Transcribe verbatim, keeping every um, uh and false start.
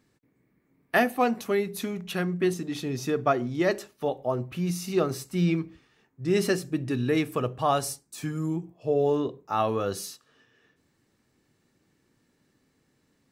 F one twenty-two Champions Edition is here, but yet for on P C on Steam, this has been delayed for the past two whole hours.